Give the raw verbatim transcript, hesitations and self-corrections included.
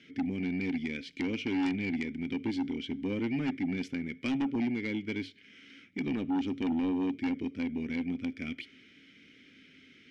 τιμών ενέργειας και όσο η ενέργεια αντιμετωπίζεται ως εμπόρευμα, οι τιμές θα είναι πάντα πολύ μεγαλύτερες για τον απλούστατο λόγο ότι από τα εμπορεύματα κάποιοι